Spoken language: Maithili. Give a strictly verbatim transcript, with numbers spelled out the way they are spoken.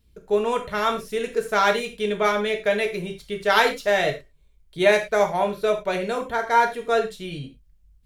कोनो ठाम सिल्क साड़ी किनबामे कनेक हिचकिचाइत छथि, किएक तऽ हमसभ पहिनहुँ ठका चुकल छी।